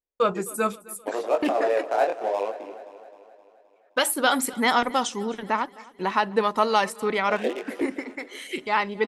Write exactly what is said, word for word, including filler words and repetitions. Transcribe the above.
أيوه بالضبط. ما تضغطش عليا، انت عارف مهاراتي. بس بقى مسكناه أربع شهور دعك لحد ما طلّع story عربي. يعني